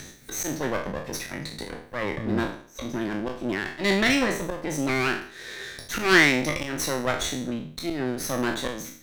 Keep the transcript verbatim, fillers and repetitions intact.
simply what the book is trying to do, right? I mean, that's something I'm looking at. And in many ways, the book is not trying to answer what should we do so much as